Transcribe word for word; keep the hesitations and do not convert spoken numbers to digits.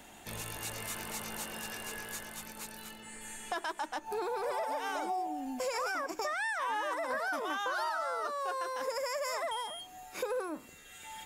Papá!